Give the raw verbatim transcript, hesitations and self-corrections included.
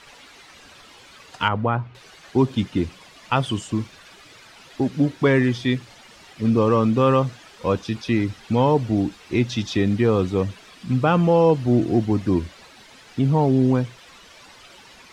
agba, okike, asụsụ, okpukperechi, ndọrọ ndọrọ ọchịchị ma ọ bụ echiche ndị ọzọ, mba ma ọ bụ obodo, ihe onwunwe.